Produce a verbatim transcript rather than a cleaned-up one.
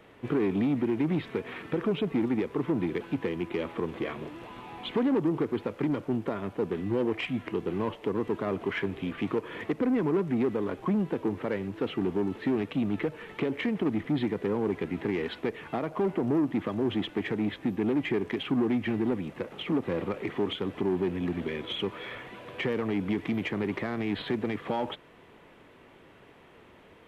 libri e riviste per consentirvi di approfondire i temi che affrontiamo. Sfogliamo dunque questa prima puntata del nuovo ciclo del nostro rotocalco scientifico e prendiamo l'avvio dalla quinta conferenza sull'evoluzione chimica che al Centro di Fisica Teorica di Trieste ha raccolto molti famosi specialisti delle ricerche sull'origine della vita, sulla Terra e forse altrove nell'universo. C'erano i biochimici americani Sidney Fox,